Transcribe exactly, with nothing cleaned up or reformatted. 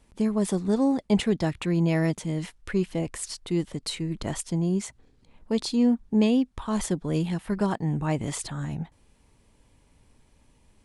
There was a little introductory narrative prefixed to the two destinies, which you may possibly have forgotten by this time.